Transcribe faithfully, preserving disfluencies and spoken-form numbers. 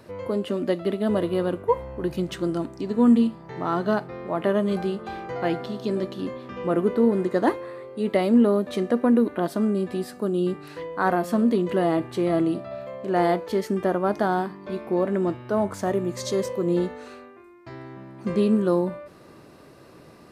కొంచెం దగ్గరగా మరిగే వరకు ఉడికించుకుందాం. ఇదిగోండి బాగా వాటర్ అనేది పైకి కిందకి మరుగుతూ ఉంది కదా. ఈ టైంలో చింతపండు రసంని తీసుకొని ఆ రసం దీంట్లో యాడ్ చేయాలి. ఇలా యాడ్ చేసిన తర్వాత ఈ కూరని మొత్తం ఒకసారి మిక్స్ చేసుకుని దీనిలో